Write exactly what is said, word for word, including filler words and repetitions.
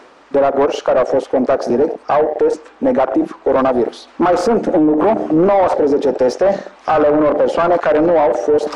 de la Gorj, care au fost contact direct, au test negativ coronavirus. Mai sunt în lucru nouăsprezece teste ale unor persoane care nu au fost